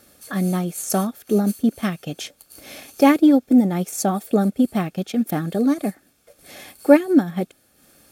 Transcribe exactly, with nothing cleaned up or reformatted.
A nice, soft, lumpy package. Daddy opened the nice, soft, lumpy package and found a letter. Grandma had